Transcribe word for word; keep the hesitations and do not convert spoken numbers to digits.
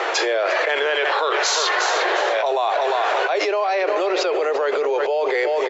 Yeah. And then it hurts a lot. A lot. I, you know, I have noticed that whenever I go to a ball game,